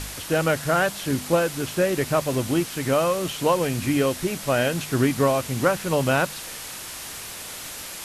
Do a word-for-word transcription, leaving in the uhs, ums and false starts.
Democrats who fled the state a couple of weeks ago, slowing G O P plans to redraw congressional maps